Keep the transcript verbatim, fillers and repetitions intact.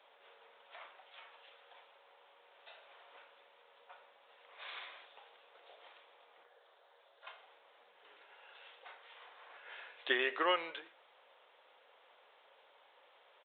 Die Grund